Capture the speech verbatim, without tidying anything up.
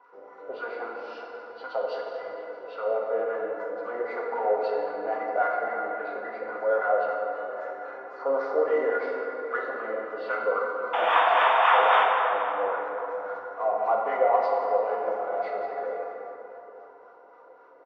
Positions since I was sixteen. So I've been in leadership roles in manufacturing, distribution, and warehousing for forty years. Recently in December twenty twenty, um, my big obstacle in the past was the